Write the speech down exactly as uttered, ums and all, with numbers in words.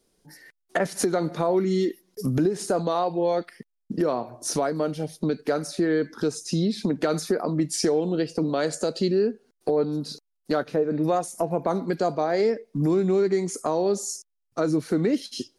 F C Sankt Pauli, Blister Marburg, ja, zwei Mannschaften mit ganz viel Prestige, mit ganz viel Ambition Richtung Meistertitel. Und ja, Kelvin, du warst auf der Bank mit dabei, null null ging es aus. Also für mich